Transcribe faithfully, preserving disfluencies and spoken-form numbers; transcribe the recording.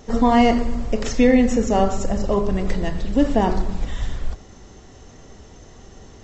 The client experiences us as open and connected with them.